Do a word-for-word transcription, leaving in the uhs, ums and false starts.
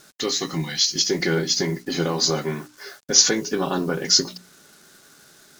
Du hast vollkommen recht. Ich denke, ich denke, ich würde auch sagen, es fängt immer an bei der Exekution.